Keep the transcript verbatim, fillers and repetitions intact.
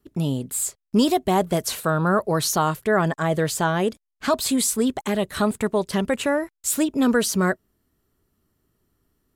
needs. Need a bed that's firmer or softer on either side? Helps you sleep at a comfortable temperature? Sleep Number Smart